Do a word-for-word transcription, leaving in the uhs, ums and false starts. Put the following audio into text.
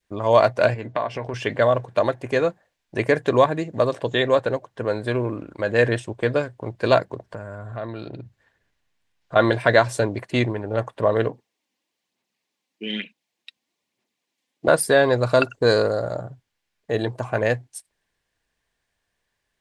اللي هو اتاهل بقى عشان اخش الجامعه. انا كنت عملت كده، ذاكرت لوحدي بدل تضييع الوقت اللي انا كنت بنزله المدارس وكده. كنت لا كنت هعمل هعمل حاجه احسن بكتير من اللي انا كنت بعمله. مم. بس يعني دخلت آه، الامتحانات.